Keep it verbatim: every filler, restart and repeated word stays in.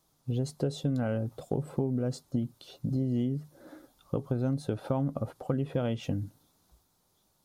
Gestational trophoblastic disease represents a form of proliferation.